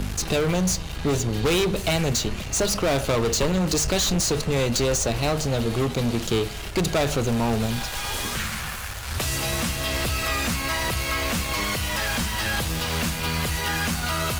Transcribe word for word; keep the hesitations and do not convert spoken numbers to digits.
experiments with wave energy. Subscribe for our channel. Discussions of new ideas are held in our group in V K. Goodbye for the moment.